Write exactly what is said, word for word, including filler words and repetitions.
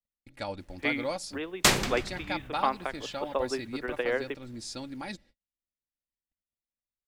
Tropical de Ponta Grossa really like tinha acabado de fechar uma parceria para fazer a transmissão de mais